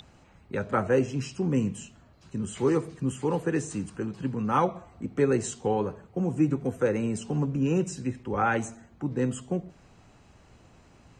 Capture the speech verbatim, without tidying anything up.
E através de instrumentos que nos, foi, que nos foram oferecidos pelo tribunal e pela escola, como videoconferência, como ambientes virtuais, pudemos concluir